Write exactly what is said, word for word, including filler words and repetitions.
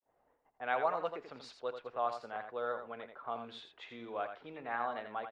And I want to look at some splits with Austin Ekeler when it comes to uh, Keenan Allen and Mike